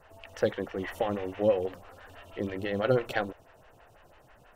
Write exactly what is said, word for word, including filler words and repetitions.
technically final world in the game. I don't count